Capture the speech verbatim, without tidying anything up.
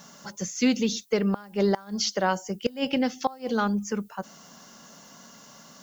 auch das südlich der Magellanstraße gelegene Feuerland zur Patrouille.